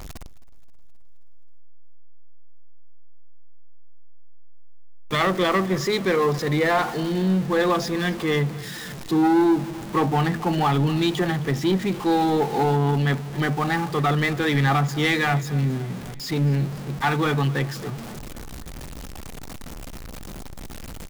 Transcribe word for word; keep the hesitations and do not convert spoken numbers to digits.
Claro, claro que sí, pero sería un juego así en el que tú propones como algún nicho en específico o me, me pones totalmente a adivinar a ciegas sin, sin algo de contexto.